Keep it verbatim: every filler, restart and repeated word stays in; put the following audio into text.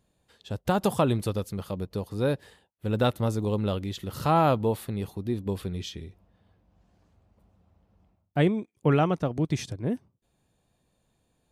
שאתה תוכל למצוא את עצמך בתוך זה, ולדעת מה זה גורם להרגיש לך באופן ייחודי ובאופן אישי. האם עולם התרבות ישתנה?